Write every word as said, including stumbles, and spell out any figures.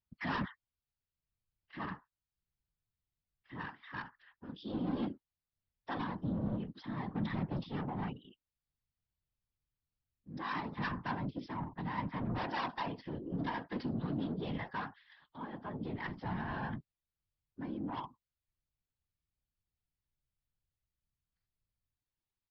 ค่ะค่ะค่ะค่ะโอเคตลาดนี้ใช่คนไทยไปเที่ยวอะไรอีกได้ค่ะตอนวันที่สองก็ได้ค่ะหรือว่าจะไปถึงถ้าไปถึงนู่นเย็นๆแล้วก็อ๋อแล้วตอนเย็นอาจจะไม่เหมาะ